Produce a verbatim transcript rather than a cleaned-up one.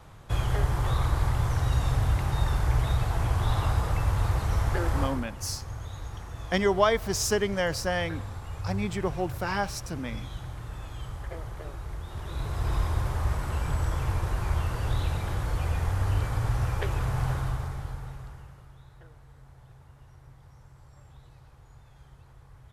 Moments. And your wife is sitting there saying, I need you to hold fast to me.